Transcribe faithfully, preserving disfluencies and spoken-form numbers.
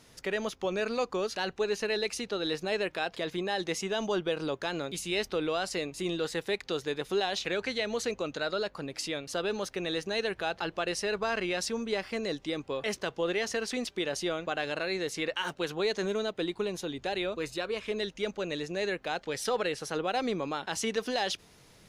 queremos poner locos, tal puede ser el éxito del Snyder Cut que al final decidan volverlo canon. Y si esto lo hacen sin los efectos de The Flash, creo que ya hemos encontrado la conexión. Sabemos que en el Snyder Cut al parecer Barry hace un viaje en el tiempo. Esta podría ser su inspiración para agarrar y decir, ah, pues voy a tener una película en solitario, pues ya viajé en el tiempo en el Snyder Cut, pues sobres a salvar a mi mamá. Así The Flash